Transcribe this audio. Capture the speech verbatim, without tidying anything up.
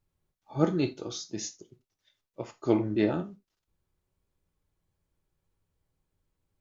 Hornitos District of Columbia